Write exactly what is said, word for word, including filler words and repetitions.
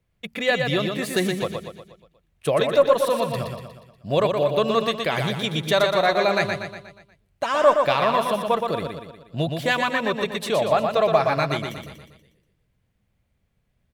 ପ୍ରତିକ୍ରିୟା ଦିଅନ୍ତି ସେହିପରି ଚଳିତ ବର୍ଷ ମଧ୍ୟ ମୋର ପଦୋନ୍ନତି କାହିଁକି ବିଚାର କରାଗଲା ନାହିଁ ତାର କାରଣ ସମ୍ପର୍କରେ ମୁଖିଆମାନେ ମୋତେ କିଛି ଅବାନ୍ତର ବାହାନା ଦେଇଥିଲେ।